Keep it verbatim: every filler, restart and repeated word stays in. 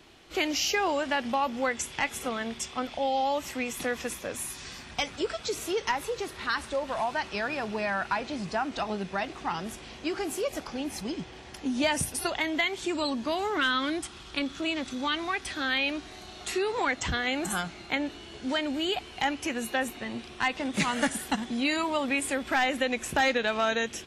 Can show that Bob works excellent on all three surfaces. And you could just see it as he just passed over all that area where I just dumped all of the breadcrumbs. You can see it's a clean sweep. Yes, so and then he will go around and clean it one more time, two more times, uh-huh. and when we empty this dustbin, I can promise you will be surprised and excited about it.